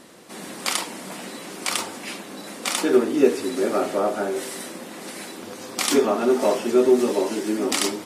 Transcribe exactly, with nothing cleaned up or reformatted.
这种液体没法抓拍的，最好还能保持一个动作保持几秒钟。